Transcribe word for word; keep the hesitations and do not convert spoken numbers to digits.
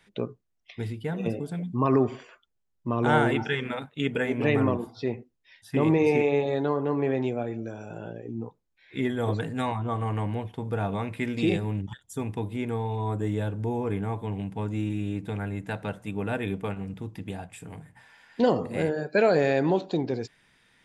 Come si chiama, eh, scusami? Malouf. Malouf. Ah, Ibrahim, Ibrahim, Ibrahim Malouf. Malouf, sì. Sì, non, mi, sì. no, non mi veniva il, il nome. Il nome, no, no, no, no, molto bravo. Anche lì è Sì? un jazz un pochino degli arbori, no? Con un po' di tonalità particolari che poi non tutti piacciono. No, Eh, eh, però è molto interessante.